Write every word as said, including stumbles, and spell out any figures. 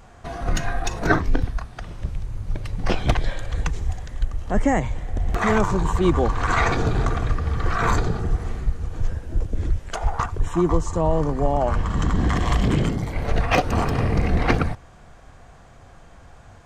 Okay, now for the feeble. The feeble stall of the wall.